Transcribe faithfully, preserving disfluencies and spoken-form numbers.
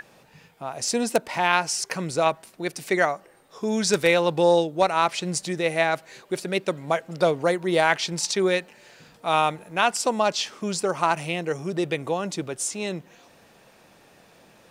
Uh, as soon as the pass comes up, we have to figure out who's available, what options do they have. We have to make the, the right reactions to it. Um, not so much who's their hot hand or who they've been going to, but seeing